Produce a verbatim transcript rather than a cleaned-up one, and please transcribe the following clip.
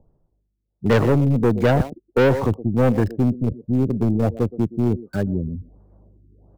Les romans de Gath offrent souvent des signes satires de la société australienne.